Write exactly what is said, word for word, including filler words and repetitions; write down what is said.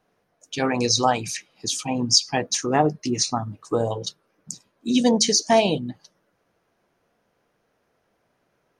During his life, his fame spread throughout the Islamic world, even to Spain.